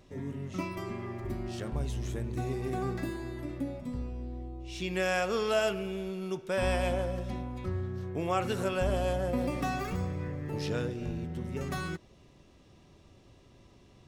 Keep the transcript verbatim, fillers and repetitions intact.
Jamais os vendeu, chinela no pé, um ar de relé, um jeito de amor.